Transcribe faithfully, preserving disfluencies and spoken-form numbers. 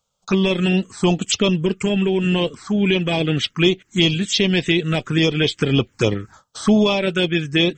Akıllarının soňky çykan bir tomlugyny suw bilen baglanışykly elli şemesi nakly yerleşdirilipdir. Suw arada bizde